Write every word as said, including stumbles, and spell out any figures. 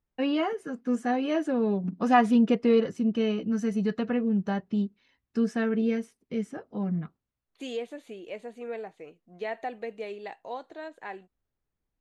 ¿Sabías o tú sabías o, o sea, sin que te, hubiera- sin que, no sé, si yo te pregunto a ti, ¿tú sabrías eso o no? Sí, esa sí, esa sí me la sé. Ya tal vez de ahí las otras,